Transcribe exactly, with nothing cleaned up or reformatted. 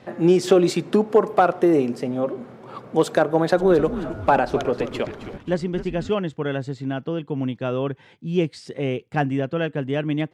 ni solicitud por parte del señor Oscar Gómez Agudelo para su protección. Las investigaciones por el asesinato del comunicador y ex eh, candidato a la alcaldía de Armenia